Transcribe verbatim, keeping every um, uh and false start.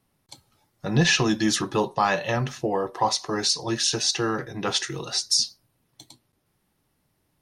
Initially these were built by and for prosperous Leicester industrialists.